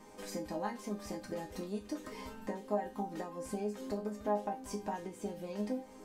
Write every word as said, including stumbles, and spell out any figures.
por cento online, cem por cento gratuito. Então eu quero convidar vocês todas para participar desse evento